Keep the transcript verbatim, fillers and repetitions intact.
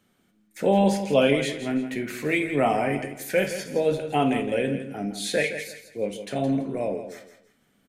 Fourth place went to Free Ride, fifth was Annie Lynn, and sixth was Tom Rolfe.